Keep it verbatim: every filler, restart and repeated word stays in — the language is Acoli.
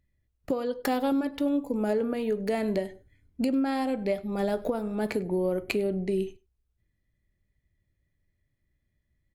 Pol kaka ma tung kumalo me Uganda gimaro dek malakwang ma kiguro ki odi.